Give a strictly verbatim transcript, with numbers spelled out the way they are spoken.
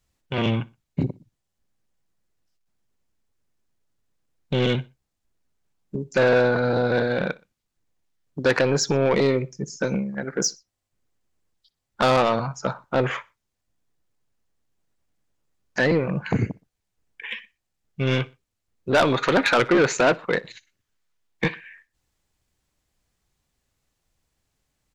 مم. مم. ده ده كان اسمه ايه؟ انت استني، عارف اسمه؟ اه صح، عارفه. ايوه. مم. لا ما بتفرجش على كل، بس عارفه يعني.